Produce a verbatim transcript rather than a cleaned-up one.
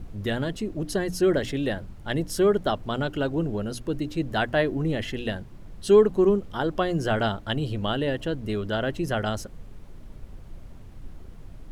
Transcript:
उद्यानाची उंचाय चड आशिल्ल्यान आनी चड तापमानाक लागून वनस्पतीची दाटाय उणी आशिल्ल्यान, चड करून आल्पायन झाडां आनी हिमालयाच्या देवदाराचीं झाडां आसात.